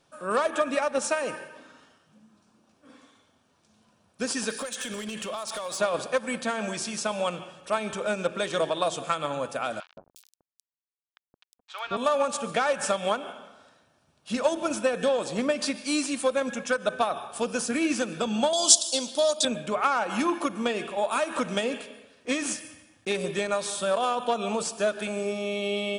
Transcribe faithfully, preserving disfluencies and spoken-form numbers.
right on the other side. This is a question we need to ask ourselves every time we see someone trying to earn the pleasure of Allah subhanahu wa ta'ala. So when Allah wants to guide someone, He opens their doors. He makes it easy for them to tread the path. For this reason, the most important dua you could make or I could make is اهدنا الصراط المستقيم.